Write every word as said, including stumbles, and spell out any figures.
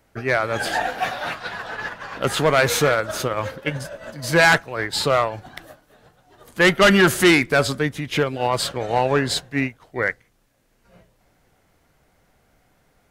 Yeah, that's that's what I said. So ex exactly. So think on your feet. That's what they teach you in law school. Always be quick.